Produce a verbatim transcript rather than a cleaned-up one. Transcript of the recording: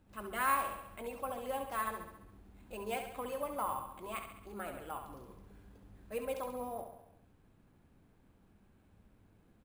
ทำได้อันนี้คนละเรื่องกันอย่างเนี้ยเขาเรียกว่าหลอกอันเนี้ยอีใหม่มันหลอกมึงเฮ้ยไม่ต้องโง่